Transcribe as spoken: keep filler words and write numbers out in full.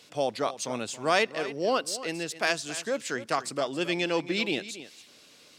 Paul drops on us right at once in this passage of Scripture. He talks about living in obedience.